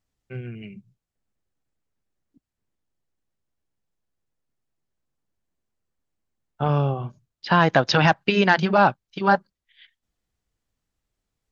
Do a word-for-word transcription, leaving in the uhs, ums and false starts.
อืมเออใช่แต่เชลแฮปปี้นะที่ว่าที่ว่า